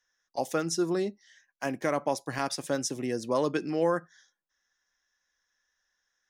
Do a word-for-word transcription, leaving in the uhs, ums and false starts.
offensively, and Carapaz perhaps offensively as well a bit more.